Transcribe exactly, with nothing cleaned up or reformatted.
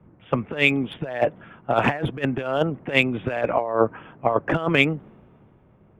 some things that uh, has been done, things that are are coming.